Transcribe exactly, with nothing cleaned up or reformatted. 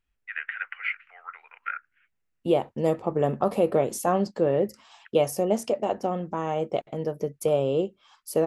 you know, kind of push it forward a little bit. Yeah, no problem. Okay, great. Sounds good. Yeah, so let's get that done by the end of the day. So